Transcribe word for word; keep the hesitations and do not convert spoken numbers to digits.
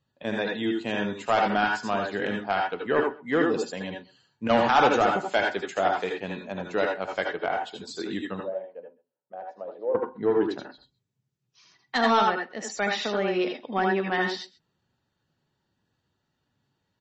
and that you can try to maximize your impact of your, your listing and know how to drive effective traffic and, and effective actions so that you can rank and maximize your, your returns. I love it, especially when you mentioned